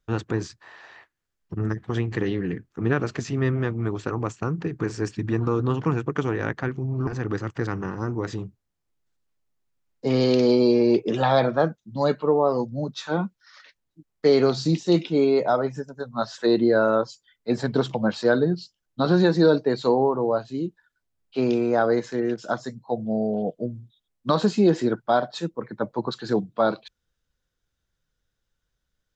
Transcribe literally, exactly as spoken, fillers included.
cosas, pues una cosa increíble. A mí la verdad es que sí me, me, me gustaron bastante. Pues estoy viendo, ¿no conoces por casualidad acá alguna cerveza artesanal, algo así? Eh, la verdad, no he probado mucha, pero sí sé que a veces hacen unas ferias en centros comerciales. No sé si ha sido al Tesoro o así, que a veces hacen como un, no sé si decir parche, porque tampoco es que sea un parche,